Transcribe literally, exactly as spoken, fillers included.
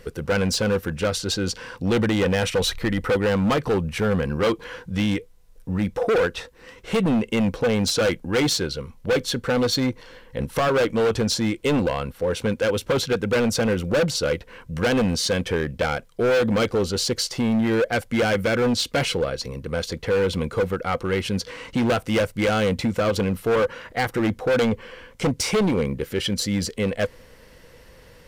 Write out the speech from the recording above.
With the Brennan Center for Justice's Liberty and National Security Program, Michael German wrote the report, Hidden in Plain Sight, Racism, White Supremacy, and Far-Right Militancy in Law Enforcement. That was posted at the Brennan Center's website, brennan center dot org. Michael is a sixteen-year F B I veteran specializing in domestic terrorism and covert operations. He left the F B I in two thousand four after reporting continuing deficiencies in F B I